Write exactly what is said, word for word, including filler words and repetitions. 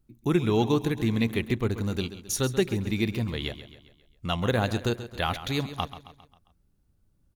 ഒരു ലോകോത്തര ടീമിനെ കെട്ടിപ്പടുക്കുന്നതിൽ ശ്രദ്ധ കേന്ദ്രീകരിക്കാൻ വയ്യ. നമ്മുടെ രാജ്യത്ത് രാഷ്ട്രീയം